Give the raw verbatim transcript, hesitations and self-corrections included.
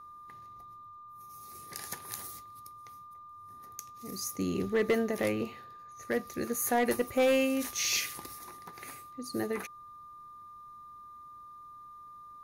There's the ribbon that I thread through the side of the page. There's another